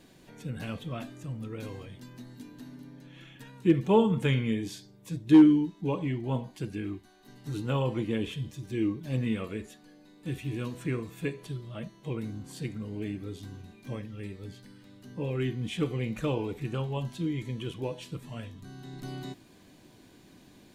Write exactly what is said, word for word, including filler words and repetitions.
and how to act on the railway. The important thing is to do what you want to do. There's no obligation to do any of it if you don't feel fit to, like pulling signal levers and point levers, or even shoveling coal. If you don't want to, you can just watch the firemen.